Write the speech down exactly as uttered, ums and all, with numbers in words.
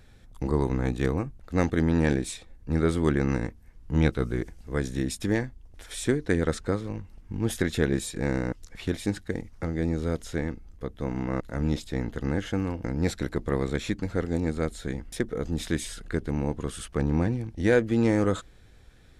уголовное дело. К нам применялись недозволенные методы воздействия. Все это я рассказывал. Мы встречались э, в Хельсинкской организации, потом Amnesty International, несколько правозащитных организаций. Все отнеслись к этому вопросу с пониманием. Я обвиняю Рахмона